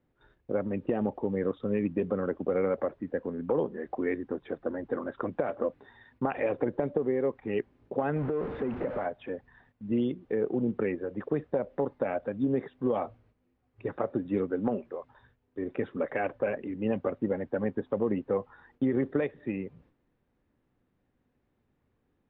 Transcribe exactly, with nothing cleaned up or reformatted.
Rammentiamo come i rossoneri debbano recuperare la partita con il Bologna, il cui esito certamente non è scontato, ma è altrettanto vero che quando sei capace di eh, un'impresa di questa portata, di un exploit che ha fatto il giro del mondo, perché sulla carta il Milan partiva nettamente sfavorito, i riflessi